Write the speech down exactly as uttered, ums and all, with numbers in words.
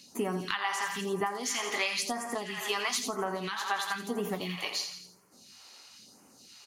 a las afinidades entre estas tradiciones por lo demás bastante diferentes.